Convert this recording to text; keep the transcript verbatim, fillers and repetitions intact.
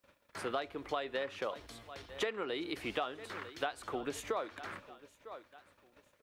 so they can play their shot. Generally, if you don't, that's called a stroke.